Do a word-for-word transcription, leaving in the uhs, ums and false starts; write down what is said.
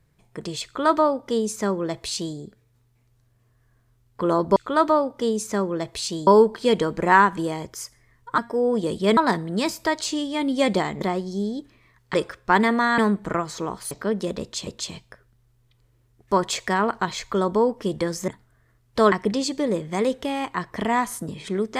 když klobouky jsou lepší. Klobo- klobouky jsou lepší. Klobouk je dobrá věc. Aků je jen, ale mně stačí jen jeden. Rají, k Panama jenom pro zlost, řekl dědečeček. Počkal, až klobouky dozr. To a když byly veliké a krásně žluté,